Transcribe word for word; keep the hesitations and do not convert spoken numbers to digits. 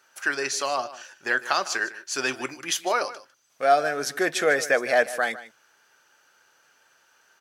after they saw their concert so they wouldn't be spoiled. Well, then it was a good choice that we had Frank